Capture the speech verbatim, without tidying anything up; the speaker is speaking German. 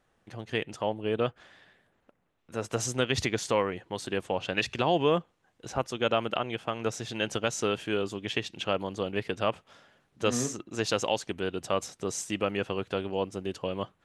einen konkreten Traum rede. Das, das ist eine richtige Story, musst du dir vorstellen. Ich glaube, es hat sogar damit angefangen, dass ich ein Interesse für so Geschichtenschreiben und so entwickelt habe, dass Mhm. sich das ausgebildet hat, dass die bei mir verrückter geworden sind, die Träume.